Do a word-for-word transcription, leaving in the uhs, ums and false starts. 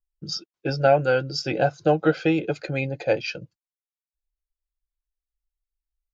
is now known as the ethnography of communication.